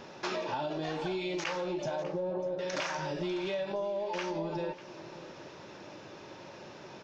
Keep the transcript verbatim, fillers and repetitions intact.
همگی منتظر مهدی موعود